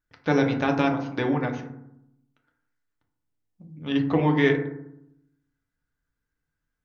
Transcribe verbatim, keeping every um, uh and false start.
Está a la mitad Thanos, de unas. Y es como que